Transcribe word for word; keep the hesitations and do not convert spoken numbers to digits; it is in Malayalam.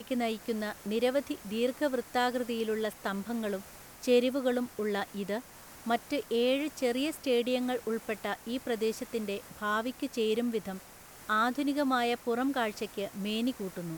ലേക്ക് നയിക്കുന്ന നിരവധി ദീർഘവൃത്താകൃതിയിലുള്ള സ്തംഭങ്ങളും ചെരിവുകളും ഉള്ള ഇത്, മറ്റ് ഏഴ് ചെറിയ സ്റ്റേഡിയങ്ങൾ ഉൾപ്പെട്ട ഈ പ്രദേശത്തിൻ്റെ ഭാവിക്കു ചേരുംവിധം ആധുനികമായ പുറംകാഴ്ചയ്ക്ക് മേനി കൂട്ടുന്നു.